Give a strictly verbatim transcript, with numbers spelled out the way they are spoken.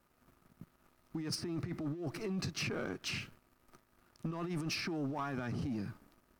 We are seeing people walk into church not even sure why they're here.